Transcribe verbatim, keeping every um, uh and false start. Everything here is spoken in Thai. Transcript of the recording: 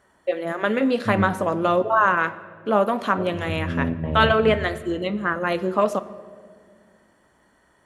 เดี๋ยวเนี้ย มันไม่มีใครมาสอนเราว่า เราต้องทำยังไงอะค่ะ ตอนเราเรียนหนังสือในมหาลัย คือเขา สอน